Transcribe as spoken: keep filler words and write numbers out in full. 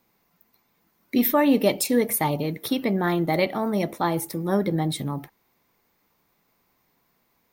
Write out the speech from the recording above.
Before you get too excited, keep in mind that it only applies to low-dimensional